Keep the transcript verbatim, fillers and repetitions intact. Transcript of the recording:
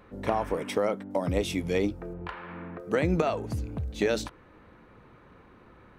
Call for a truck or an S U V? Bring both. Just